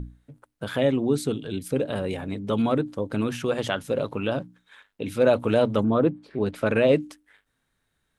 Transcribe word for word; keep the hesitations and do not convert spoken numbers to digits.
تخيل وصل الفرقة يعني اتدمرت، هو كان وشه وحش على الفرقة كلها، الفرقة كلها اتدمرت واتفرقت.